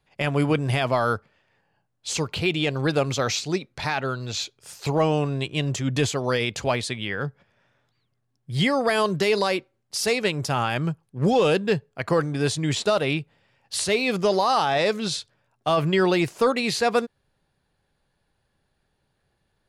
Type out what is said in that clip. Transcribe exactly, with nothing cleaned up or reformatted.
and we wouldn't have our circadian rhythms, our sleep patterns thrown into disarray twice a year. Year-round daylight saving time would, according to this new study, save the lives of nearly thirty-seven